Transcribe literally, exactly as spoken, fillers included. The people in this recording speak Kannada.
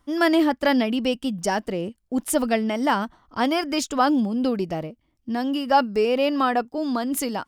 ನನ್ಮನೆ ಹತ್ರ ನಡೀಬೇಕಿದ್ ಜಾತ್ರೆ, ಉತ್ಸವಗಳ್ನೆಲ್ಲ ಅನಿರ್ದಿಷ್ಟವಾಗ್ ಮುಂದೂಡಿದಾರೆ, ನಂಗೀಗ ಬೇರೇನ್ ಮಾಡಕ್ಕೂ ಮನ್ಸಿಲ್ಲ.